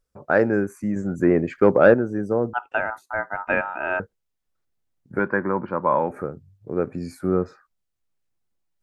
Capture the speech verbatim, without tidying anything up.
eine Season sehen. Ich glaube, eine Saison wird er, glaube ich, aber aufhören. Oder wie siehst du das?